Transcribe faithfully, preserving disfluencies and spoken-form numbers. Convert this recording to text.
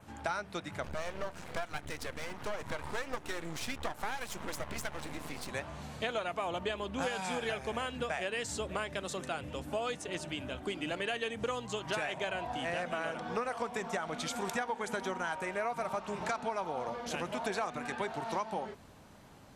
Tanto di cappello per l'atteggiamento e per quello che è riuscito a fare su questa pista così difficile. E allora Paolo, abbiamo due ah, azzurri al comando beh. e adesso mancano soltanto Foyt e Svindal, quindi la medaglia di bronzo già cioè, è garantita. Eh, ma allora. non accontentiamoci, sfruttiamo questa giornata. Innerhofer ha fatto un capolavoro, soprattutto Esau, perché poi purtroppo